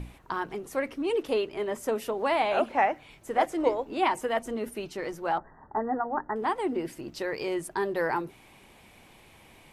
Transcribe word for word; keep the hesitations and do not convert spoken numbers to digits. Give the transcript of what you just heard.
um, and sort of communicate in a social way. Okay. So that's, that's a cool. New, yeah, so that's a new feature as well. And then a, another new feature is under um,